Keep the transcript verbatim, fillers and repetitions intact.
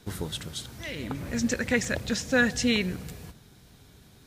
Force Trust. Isn't it the case that just thirteen